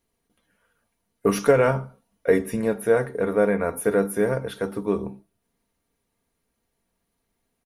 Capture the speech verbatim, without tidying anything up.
Euskara aitzinatzeak erdaren atzeratzea eskatuko du.